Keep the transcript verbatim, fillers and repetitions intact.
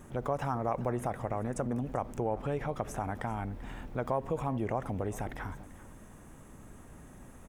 แล้วก็ทางบริษัทของเราเนี่ยจำเป็นต้องปรับตัวเพื่อให้เข้ากับสถานการณ์แล้วก็เพื่อความอยู่รอดของบริษัทค่ะ